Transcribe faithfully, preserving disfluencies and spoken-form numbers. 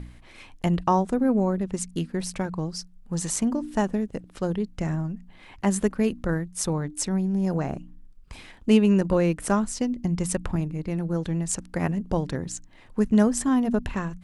and all the reward of his eager struggles was a single feather that floated down as the great bird soared serenely away, leaving the boy exhausted and disappointed in a wilderness of granite boulders, with no sign of a path